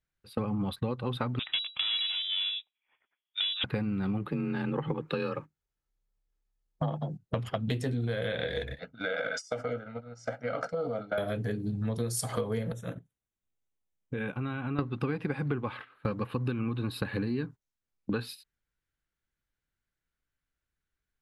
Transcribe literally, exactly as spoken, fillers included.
سواء مواصلات أو ساعات كان ممكن نروحه بالطيارة. اه طب حبيت ال- ال- السفر للمدن الساحلية أكتر ولا للمدن الصحراوية مثلا؟ آه، أنا أنا بطبيعتي بحب البحر فبفضل المدن الساحلية. بس